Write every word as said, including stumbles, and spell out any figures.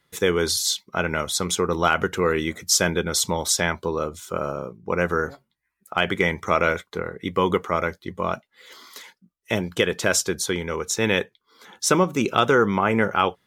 If there was, I don't know, some sort of laboratory, you could send in a small sample of uh, whatever Ibogaine product or Iboga product you bought and get it tested so you know what's in it. Some of the other minor out